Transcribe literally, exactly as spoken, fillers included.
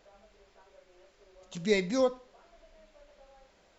тебя ебет